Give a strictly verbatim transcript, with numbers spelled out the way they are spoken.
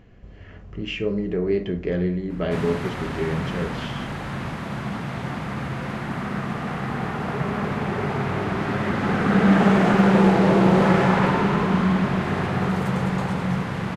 Please show me the way to Galilee Bible Presbyterian Church.